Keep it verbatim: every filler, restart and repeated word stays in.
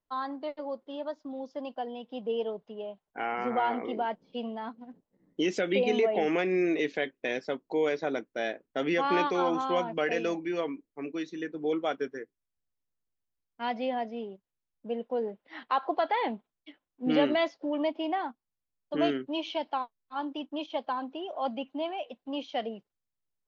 कान पे होती है, बस मुंह से निकलने की देर होती है। जुबान की हाँ, बात छीनना। ये सभी के सेम लिए वही। कॉमन इफेक्ट है, सबको ऐसा लगता है। तभी अपने तो हाँ उस वक्त हाँ बड़े सही। लोग भी हम हमको इसीलिए तो बोल पाते थे। हाँ जी हाँ जी, बिल्कुल। आपको पता है, जब हम्म। मैं स्कूल में थी ना, तो मैं हम्म। इतनी शैतान थी, इतनी शैतान थी, और दिखने में इतनी शरीफ।